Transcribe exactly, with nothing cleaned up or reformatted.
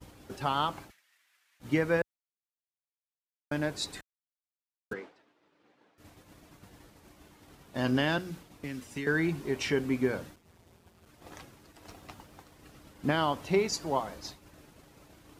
the top, give it minutes to create. And then, in theory, it should be good. Now, taste-wise,